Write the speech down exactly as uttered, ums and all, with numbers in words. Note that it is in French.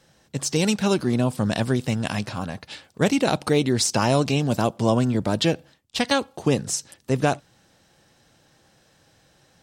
It's Danny Pellegrino from Everything Iconic. Ready to upgrade your style game without blowing your budget? Check out Quince. They've got